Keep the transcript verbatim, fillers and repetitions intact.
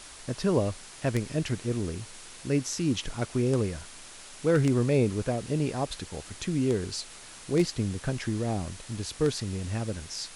Attila, having entered Italy, laid siege to Aquileia, where he remained without any obstacle for two years, wasting the country round and dispersing the inhabitants.